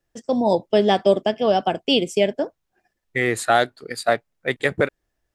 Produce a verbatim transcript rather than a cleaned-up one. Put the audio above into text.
es como pues la torta que voy a partir, ¿cierto? Exacto, exacto. Hay que esperar.